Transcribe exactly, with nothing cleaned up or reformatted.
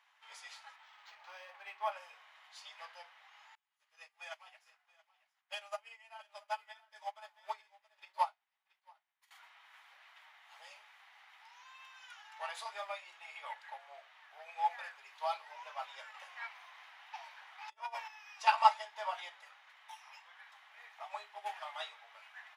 Que si, si tú eres espiritual, si no te, te descuidas, vayas. Pero David era totalmente un hombre muy espiritual. Amén. Por eso Dios lo eligió como un hombre espiritual, un hombre valiente. Dios llama a gente valiente. Está muy poco caballo,